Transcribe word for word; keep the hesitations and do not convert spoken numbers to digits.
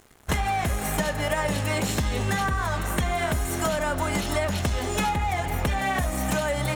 Собираю вещи, нам всем скоро будет легче. Нет, нет, строили